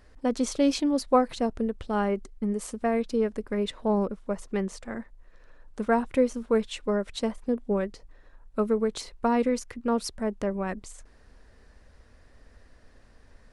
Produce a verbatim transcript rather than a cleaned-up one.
Legislation was worked up and applied in the severity of the Great Hall of Westminster, the rafters of which were of chestnut wood, over which spiders could not spread their webs.